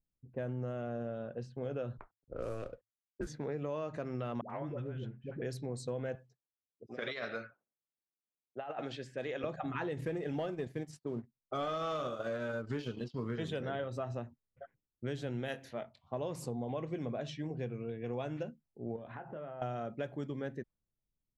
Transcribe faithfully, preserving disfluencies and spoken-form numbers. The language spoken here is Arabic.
كان آه، اسمه ايه ده؟ آه، اسمه ايه اللي هو كان مع واندا واندا فيجن، مش فاكر اسمه بس هو مات. السريع ده. لا لا مش السريع، اللي هو كان معاه الانفينيتي المايند انفينيتي ستون. اه فيجن، اسمه فيجن. فيجن، ايوه صح صح. فيجن مات، فخلاص هم مارفل ما بقاش يوم غير غير واندا، وحتى بلاك ويدو ماتت.